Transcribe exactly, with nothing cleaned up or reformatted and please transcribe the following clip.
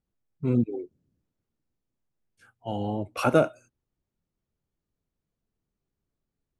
음. 어 바다